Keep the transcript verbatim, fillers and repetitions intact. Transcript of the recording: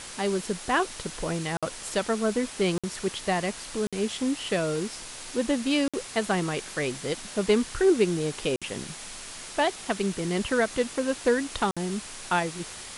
I was about to point out several other things which that explanation shows, with a view, as I might phrase it, of improving the occasion. But, having been interrupted for the third time, I refrained.